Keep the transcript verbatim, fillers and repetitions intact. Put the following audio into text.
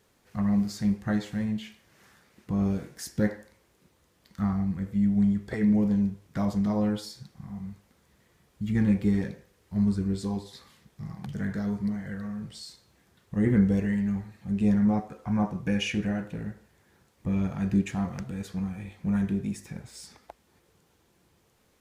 around the same price range, but expect um, if you when you pay more than a thousand dollars, um, you're gonna get almost the results um, that I got with my air arms, or even better. You know, again, I'm not the, I'm not the best shooter out there, but I do try my best when I when I do these tests.